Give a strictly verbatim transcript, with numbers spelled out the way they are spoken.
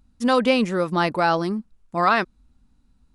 no danger of my growling, or I am